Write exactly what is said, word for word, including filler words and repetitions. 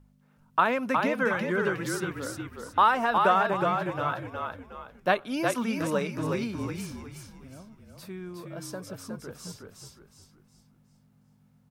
I am the I giver, am the and you're the receiver. receiver. I have I God, have and you do not. not. That easily, that easily leads, leads you know, to, to a sense of hubris.